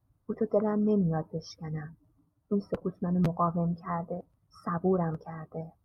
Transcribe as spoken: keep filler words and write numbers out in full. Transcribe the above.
بوتو دلم نمیاد بشکنم. این سکوت منو مقاوم کرده، صبورم کرده.